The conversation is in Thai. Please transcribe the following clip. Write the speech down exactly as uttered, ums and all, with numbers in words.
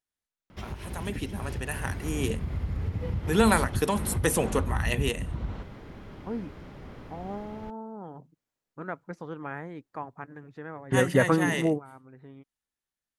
อ่าถ้าจำไม่ผิดนะมันจะเป็นทหารที่ในเรื่องหลักๆคือต้องไปส่งจดหมายอะพี่เฮ้ยอ๋อมันแบบไปส่งจดหมายอีกกองพันหนึ่งใช่ไหมแบบว่าอย่าใช่อย่าเพิ่งใช่ใช่ มู่วามอะไรอย่างงี้